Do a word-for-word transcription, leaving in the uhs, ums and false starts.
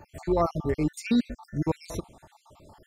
If you are under eighteen, you are